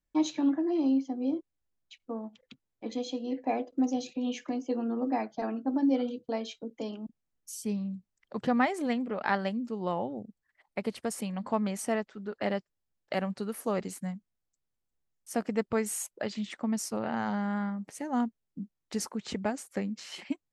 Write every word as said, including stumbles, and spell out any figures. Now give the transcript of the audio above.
Acho que eu nunca ganhei, sabia? Tipo, eu já cheguei perto, mas acho que a gente ficou em segundo lugar, que é a única bandeira de Clash que eu tenho. Sim. O que eu mais lembro, além do LoL, é que, tipo assim, no começo era tudo, era, eram tudo flores, né? Só que depois a gente começou a, sei lá, discutir bastante.